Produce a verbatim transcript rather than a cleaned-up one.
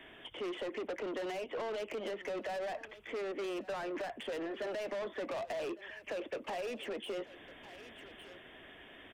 to so people can donate, or they can just go direct to the blind veterans, and they've also got a Facebook page, which is